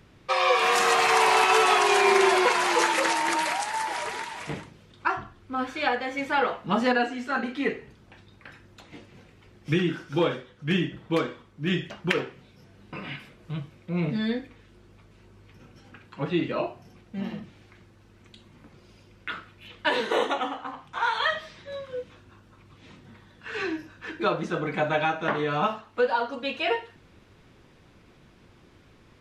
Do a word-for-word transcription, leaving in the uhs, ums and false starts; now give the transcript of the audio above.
Ah, masih ada sisa loh. Masih ada sisa dikit. Big boy, big boy, big boy. Hmm. Hmm. 美味しいでしょ? うん。Gak bisa berkata-kata dia. But aku pikir